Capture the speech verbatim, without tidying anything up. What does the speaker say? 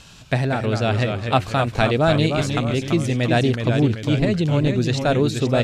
पहला रोज़ा है। अफगान तालिबान ने इस हमले की जिम्मेदारी कबूल की है, जिन्होंने गुज़िश्ता रोज़ सुबह